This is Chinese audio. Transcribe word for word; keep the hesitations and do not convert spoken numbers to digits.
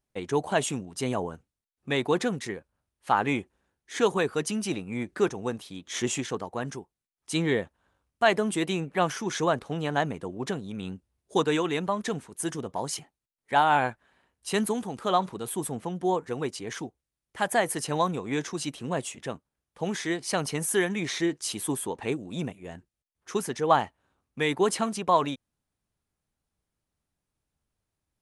每周快讯五件要闻。美国政治、法律、社会和经济领域各种问题持续受到关注。今日，拜登决定让数十万同年来美的无证移民获得由联邦政府资助的保险。然而，前总统特朗普的诉讼风波仍未结束，他再次前往纽约出席庭外取证，同时向前私人律师起诉索赔五亿美元。除此之外，美国枪击暴力